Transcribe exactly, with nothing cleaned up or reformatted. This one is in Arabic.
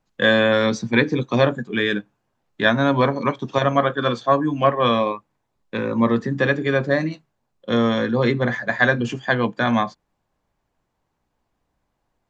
آه سفريتي للقاهرة كانت قليلة. يعني أنا بروح رحت القاهرة مرة كده لأصحابي، ومرة آه مرتين تلاتة كده تاني. آه اللي هو إيه، برح- رحلات بشوف حاجة وبتاع مع.